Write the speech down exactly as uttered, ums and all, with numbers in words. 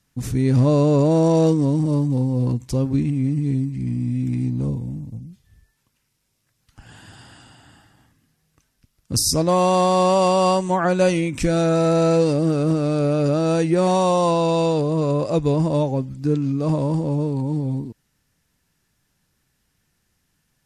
فيها طويل. السلام عليك يا أبا عبد الله